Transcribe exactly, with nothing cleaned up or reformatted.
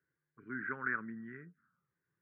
Rue Jean L'Herminier,